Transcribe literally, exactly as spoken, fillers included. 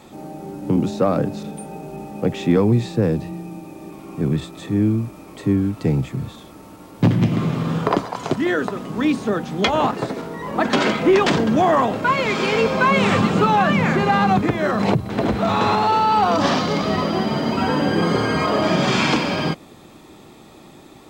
And besides, like she always said, it was too, too dangerous. Years of research lost. I could have healed the world. Fire, Danny, fire! Son, fire. Get out of here! Ah!